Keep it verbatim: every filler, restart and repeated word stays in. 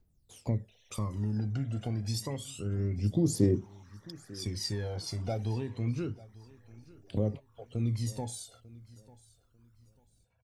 Quand- enfin, le, le but de ton existence, euh, du coup, c'est c'est c'est, euh, c'est d'adorer ton Dieu. Voilà, ton, ton existence.